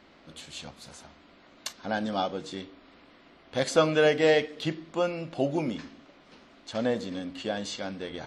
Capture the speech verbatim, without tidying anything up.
주시옵소서. 하나님 아버지, 백성들에게 기쁜 복음이 전해지는 귀한 시간 되게